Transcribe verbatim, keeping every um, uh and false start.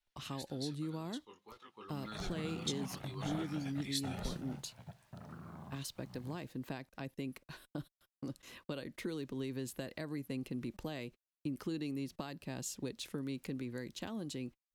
how old you are. Uh, play is a really, really important aspect of life. In fact, I think what I truly believe is that everything can be play, including these podcasts, which for me can be very challenging.